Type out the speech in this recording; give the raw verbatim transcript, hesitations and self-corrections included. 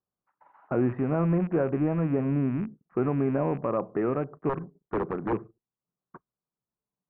Adicionalmente, Adriano Iannini fue nominado para Peor Actor, pero perdió.